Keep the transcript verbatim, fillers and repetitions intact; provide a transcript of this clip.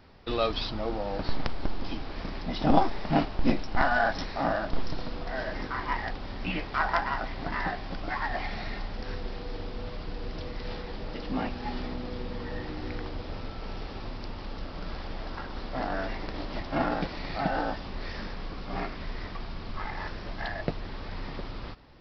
I love snowballs. A snowball? Huh? Here. Arr, arr, arr, arr. Eat it. Arr, arr, arr, arr. It's mine. Arr, arr, arr.